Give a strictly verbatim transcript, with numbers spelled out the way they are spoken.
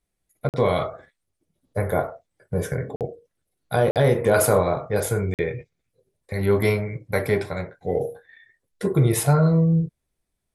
あとは、なんか、なんですかね、こう、あえ、あえて朝は休んで、なんか予言だけとかなんかこう、特にさん